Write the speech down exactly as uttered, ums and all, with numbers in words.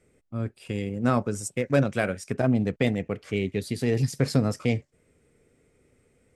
Ok, no, pues es que, bueno, claro, es que también depende, porque yo sí soy de las personas que